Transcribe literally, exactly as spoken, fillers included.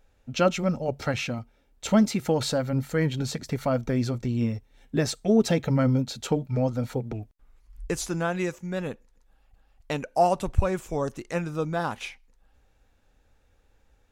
judgment or pressure twenty-four seven, three hundred sixty-five days of the year. Let's all take a moment to talk more than football. It's the ninetieth minute, and all to play for at the end of the match.